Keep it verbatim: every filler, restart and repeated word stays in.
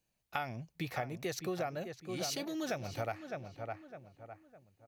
आं बिखानि टेस्टखौ जानो एसेबो मोजां मोनथारा